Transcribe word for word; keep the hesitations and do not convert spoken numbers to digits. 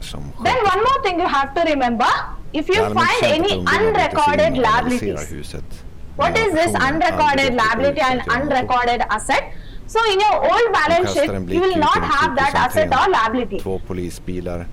Then one more thing you have to remember, if you find any unrecorded liabilities, what is this unrecorded liability and unrecorded asset? So in your old balance sheet, you will not have that asset or liability.